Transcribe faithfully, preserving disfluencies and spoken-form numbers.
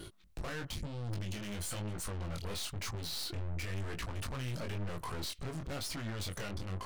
Prior to the beginning of filming for Limitless, which was in January twenty twenty, I didn't know Chris, but over the past three years I've gotten to know